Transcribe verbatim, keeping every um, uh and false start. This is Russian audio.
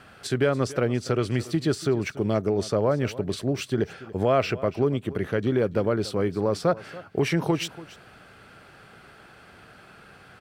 себя на странице разместите ссылочку на голосование, чтобы слушатели, ваши поклонники приходили и отдавали свои голоса. Очень хочется...